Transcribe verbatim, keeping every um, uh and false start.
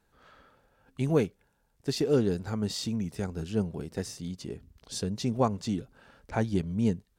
因为这些恶人他们心里这样的认为，在十一节，神竟忘记了他掩面